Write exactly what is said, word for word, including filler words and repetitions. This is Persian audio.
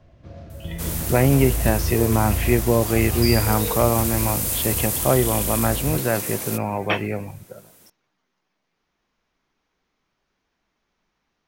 و این یک تأثیر منفی واقعی روی همکارانمان، شرکت‌هایمان و مجموع ظرفیت نوآوری‌مان دارد.